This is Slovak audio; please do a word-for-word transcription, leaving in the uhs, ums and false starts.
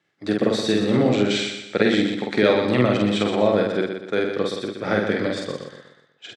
kde proste nemôžeš prežiť, pokiaľ nemáš niečo v hlave, to je, to je proste high-tech mesto. Že